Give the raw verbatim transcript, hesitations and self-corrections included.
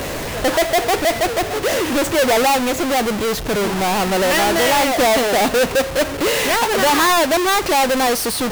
Då skrev jag länge som vi hade brus på rummet, Hanna-Lena. Det var inte efter. Ja, det här, de här kläderna är så